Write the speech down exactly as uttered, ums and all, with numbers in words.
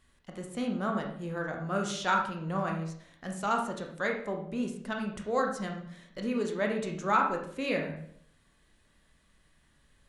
At the same moment he heard a most shocking noise, and saw such a frightful beast coming towards him that he was ready to drop with fear.